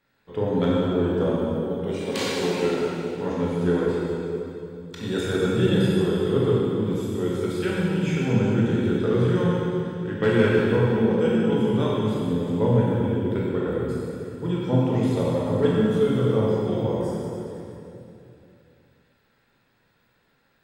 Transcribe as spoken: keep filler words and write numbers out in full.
Потом на него и там вот точно такое же можно сделать. И если это денег стоит, то это будет стоить совсем ничего. Найдете где-то разъем, припаяете провод и вот сюда высунете добавление вот этой поверхности. Будет вам то же самое. Обойдется это там в полбакса.